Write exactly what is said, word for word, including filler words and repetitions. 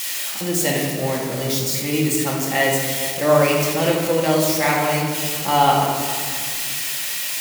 The Senate Foreign Relations Committee. This comes as there are a ton of Philadelphians traveling uh,